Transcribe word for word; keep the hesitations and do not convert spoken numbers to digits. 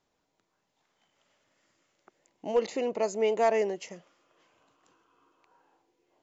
мультфильм про змей горыныча